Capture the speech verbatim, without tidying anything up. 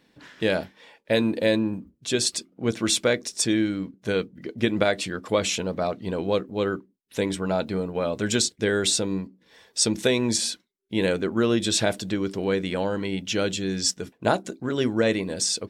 Yeah. And and just with respect to the getting back to your question about, you know, what what are things we're not doing well, there just there are some some things, you know, that really just have to do with the way the Army judges the not the really readiness.